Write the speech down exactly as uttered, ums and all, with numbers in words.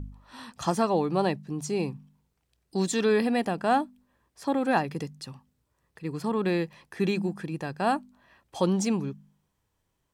가사가 얼마나 예쁜지 우주를 헤매다가 서로를 알게 됐죠. 그리고 서로를 그리고 그리다가 번진 물